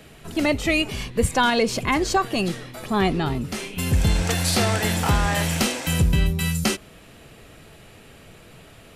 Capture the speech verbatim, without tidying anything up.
Documentary, The Stylish and Shocking Client nine.